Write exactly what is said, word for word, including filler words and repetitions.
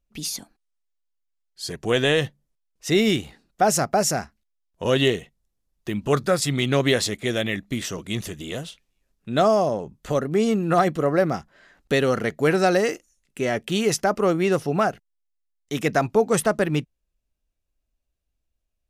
piso. ¿Se puede? Sí, pasa, pasa. Oye, ¿te importa si mi novia se queda en el piso quince días? No, por mí no hay problema, pero recuérdale que aquí está prohibido fumar y que tampoco está permitido